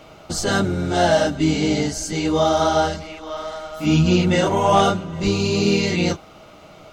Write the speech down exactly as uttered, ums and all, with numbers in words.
سمى بالسواك فيه من ربي رضا